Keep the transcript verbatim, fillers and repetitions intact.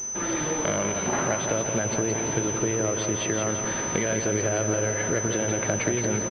Um, rest up mentally, physically, obviously cheer on the guys that we have that are representing their countries. And